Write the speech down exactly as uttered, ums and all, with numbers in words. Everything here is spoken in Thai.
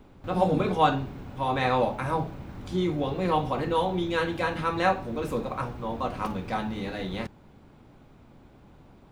แล้วพอผมไม่ผ่อนพ่อแม่ก็บอกอ้าวขี้หวงไม่ยอมผ่อนให้น้องมีงานมีการทำแล้วผมก็เลยสวนกับอ้าวน้องก็ทำเหมือนกันนี่อะไรอย่างเงี้ย